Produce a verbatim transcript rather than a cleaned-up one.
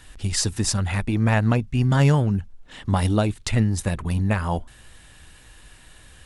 Peace of this unhappy man might be my own. My life tends that way now.